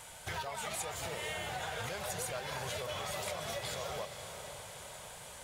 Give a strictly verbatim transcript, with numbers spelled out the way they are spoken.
J'en suis certain, même si c'est à une hauteur de soixante pour cent ou à